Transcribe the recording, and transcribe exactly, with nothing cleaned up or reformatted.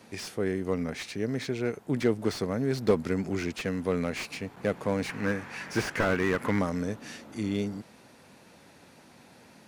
i swojej wolności. Ja myślę, że udział w głosowaniu jest dobrym użyciem wolności, jakąś my zyskali, jaką mamy i